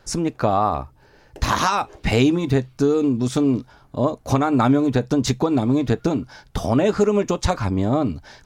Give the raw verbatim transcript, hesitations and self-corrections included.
습니까? 다 배임이 됐든 무슨 어, 권한 남용이 됐든 직권 남용이 됐든 돈의 흐름을 쫓아가면